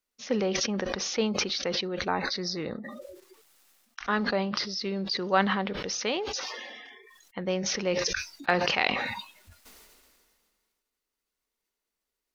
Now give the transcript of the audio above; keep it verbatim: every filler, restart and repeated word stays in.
selecting the percentage that you would like to zoom. I'm going to zoom to one hundred percent and then select OK.